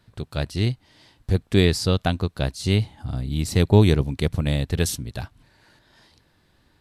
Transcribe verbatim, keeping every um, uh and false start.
도까지 백두에서 땅끝까지 이 세 곡 여러분께 보내드렸습니다.